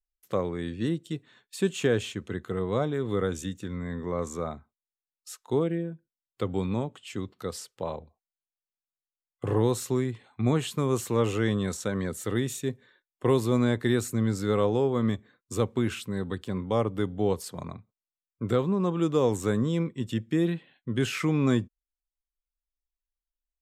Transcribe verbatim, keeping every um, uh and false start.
Усталые веки все чаще прикрывали выразительные глаза. Вскоре табунок чутко спал. Рослый, мощного сложения самец рыси, прозванный окрестными звероловами за пышные бакенбарды боцманом, давно наблюдал за ним и теперь бесшумной